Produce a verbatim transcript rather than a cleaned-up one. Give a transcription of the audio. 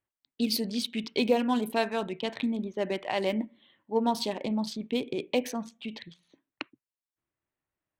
Il se dispute également les faveurs de Catherine Elizabeth Allen, romancière émancipée et ex-institutrice.